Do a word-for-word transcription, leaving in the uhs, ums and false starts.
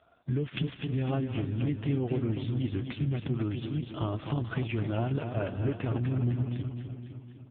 L'Office fédéral de météorologie et de climatologie a un centre régional à Le Ternou-Montigny.